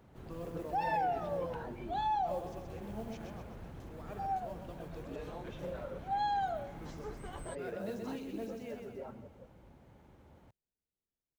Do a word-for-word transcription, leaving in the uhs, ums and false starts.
الناس دي الناس دي